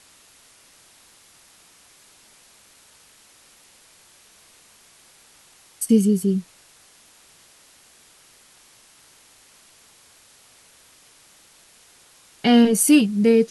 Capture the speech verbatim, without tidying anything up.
Sí, sí, sí. Eh, sí, de